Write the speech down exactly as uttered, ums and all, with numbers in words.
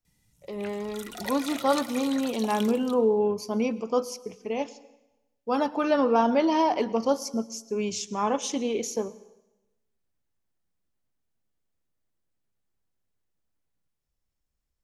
آه، جوزي طالب مني ان اعمل له صينيه بطاطس بالفراخ، وانا كل ما بعملها البطاطس ما بتستويش، معرفش ليه، ايه السبب؟